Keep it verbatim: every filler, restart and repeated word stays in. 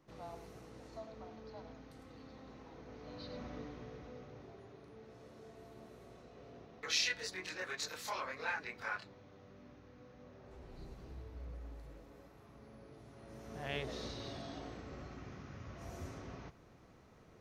From Sunderland Tunnel, your ship has been delivered to the following landing pad. Nice.